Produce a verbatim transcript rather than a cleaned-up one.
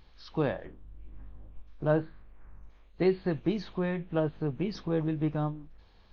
squared plus this b squared plus b squared will become